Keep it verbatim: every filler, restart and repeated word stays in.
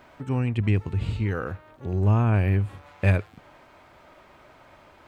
we're going to be able to hear live at